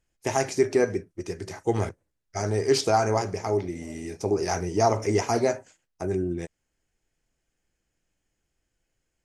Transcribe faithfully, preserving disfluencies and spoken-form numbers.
في حاجات كتير كده بت- بت- بتحكمها. يعني قشطه، يعني واحد بيحاول يطلع، يعني يعرف اي حاجه عن